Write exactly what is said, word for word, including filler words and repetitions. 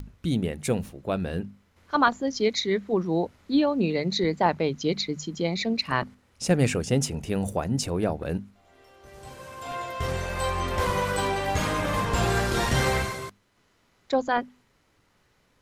避免政府关门。哈马斯挟持妇孺，已有女人质在被劫持期间生产。下面首先请听环球要闻。周三，